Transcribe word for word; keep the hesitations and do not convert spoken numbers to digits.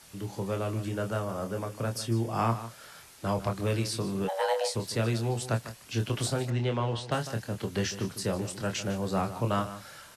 Jednoducho veľa ľudí nadáva na demokraciu a naopak verí so, socializmus, tak že toto sa nikdy nemalo stať, takáto deštrukcia lustračného zákona